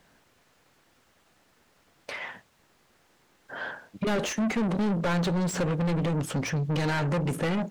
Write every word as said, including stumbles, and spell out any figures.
Ya çünkü bunun bence bunun sebebi ne biliyor musun? Çünkü genelde bize